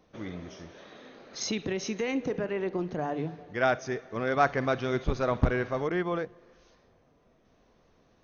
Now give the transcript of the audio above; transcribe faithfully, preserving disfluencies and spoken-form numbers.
quindici. Sì, Presidente, parere contrario. Grazie. Onorevole Vacca, immagino che il suo sarà un parere favorevole.